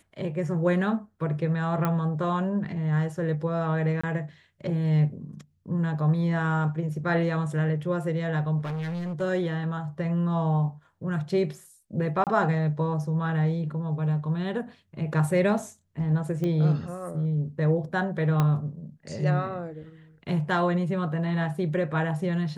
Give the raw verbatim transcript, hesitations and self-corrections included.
eh, que eso es bueno porque me ahorra un montón. Eh, a eso le puedo agregar eh, una comida principal, digamos, la lechuga sería el acompañamiento y además tengo unos chips de papa que puedo sumar ahí como para comer, eh, caseros. Eh, no sé si, Ajá, si te gustan, pero eh, claro. está buenísimo tener así preparaciones